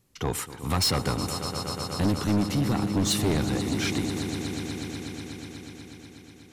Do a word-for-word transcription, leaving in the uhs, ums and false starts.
Stoff Wasserdampf, eine primitive Atmosphäre entsteht.